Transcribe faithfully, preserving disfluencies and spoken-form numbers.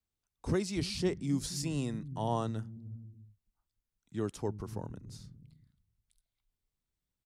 craziest shit you've seen on your tour performance?